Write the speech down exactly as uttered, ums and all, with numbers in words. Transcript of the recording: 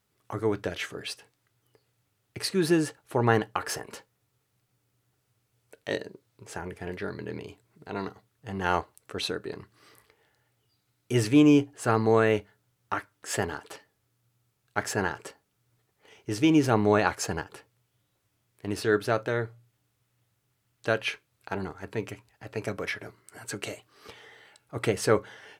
I'll go with Dutch first. Excuses for mijn accent. It sounded kind of German to me. I don't know. And now for Serbian. Izvini za moj akcenat. Akcenat. Izvini za moj akcenat. Any Serbs out there? Dutch? I don't know. I think I think I butchered him. That's okay. Okay, so